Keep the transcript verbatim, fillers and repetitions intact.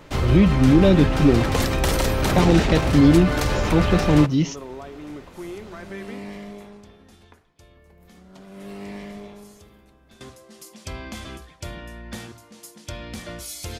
Rue du Moulin de Toulon, quarante-quatre mille cent soixante-dix.